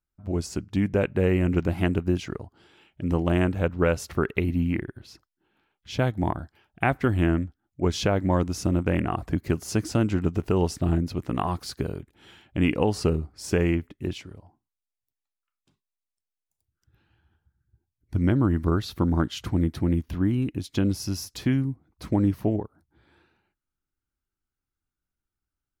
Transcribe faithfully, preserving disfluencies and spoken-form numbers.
was subdued that day under the hand of Israel, and the land had rest for eighty years. Shagmar. After him was Shagmar the son of Anath, who killed six hundred of the Philistines with an ox goad, and he also saved Israel. The memory verse for March twenty twenty-three is Genesis two twenty-four.